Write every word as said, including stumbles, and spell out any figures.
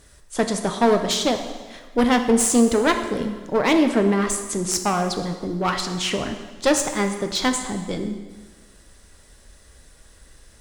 such as the hull of a ship, would have been seen directly, or any of her masts and spars would have been washed on shore, just as the chest had been.